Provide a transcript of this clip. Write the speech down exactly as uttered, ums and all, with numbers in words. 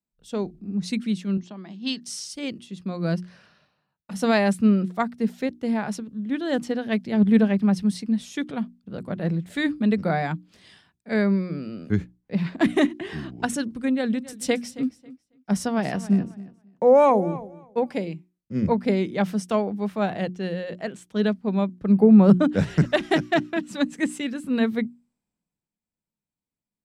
så musikvideoen, som er helt sindssygt smuk også. Og så var jeg sådan, fuck, det er fedt det her. Og så lyttede jeg til det rigtigt. Jeg lytter rigtig meget til musikken af cykler. Jeg ved godt, det er lidt fy, men det gør jeg. Øhm, fy. Ja. Og så begyndte jeg at lytte til teksten. Og så var jeg sådan, åh, okay. Mm. Okay, jeg forstår, hvorfor at øh, alt stritter på mig på den gode måde. Hvis man skal sige det sådan effektivt.